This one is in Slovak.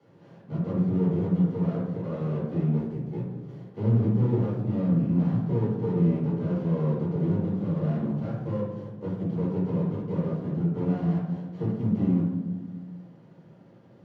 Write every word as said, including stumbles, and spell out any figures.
Akan seluruh network diinvestigasi. Untuk itu vlastně NATO, který dokázal toto vyhodnotit reálnou takto, poskytlo tieto rozhodky a vlastne to znamená všetkým tým